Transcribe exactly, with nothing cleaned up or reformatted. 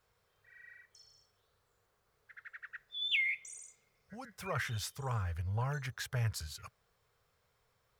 Wood thrushes thrive in large expanses of